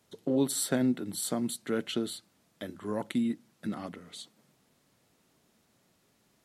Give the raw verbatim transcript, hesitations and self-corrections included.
all sand in some stretches and rocky in others.